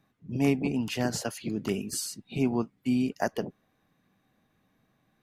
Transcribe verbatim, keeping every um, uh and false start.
Maybe in just a few days he would be at the